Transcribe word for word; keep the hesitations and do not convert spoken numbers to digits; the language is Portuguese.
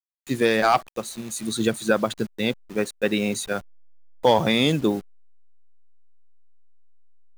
estiver apto, assim, se você já fizer há bastante tempo, tiver experiência correndo,